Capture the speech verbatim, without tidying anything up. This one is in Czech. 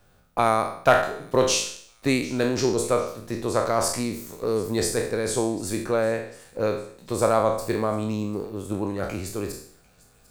A tak proč ty nemůžou dostat tyto zakázky v, v městech, které jsou zvyklé to zadávat firmám jiným z důvodu nějakých historických?